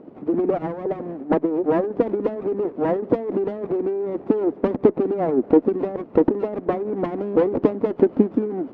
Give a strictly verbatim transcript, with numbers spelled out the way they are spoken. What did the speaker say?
दिलेल्या अहवालामध्ये वाळूच्या लिलाव गेले वाळूच्या लिलाव गेले याचे स्पष्ट केले आहे. तहसीलदार तहसीलदार बाई माने वरिष्ठांच्या चुकीची